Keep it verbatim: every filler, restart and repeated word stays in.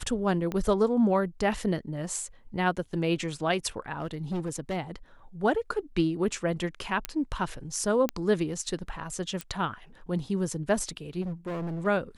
to wonder with a little more definiteness, now that the Major's lights were out and he was abed, what it could be which rendered Captain Puffin so oblivious to the passage of time when he was investigating Roman road.